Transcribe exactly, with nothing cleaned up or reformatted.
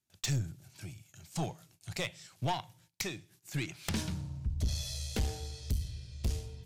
two, three, and four. Okay, one, two, three.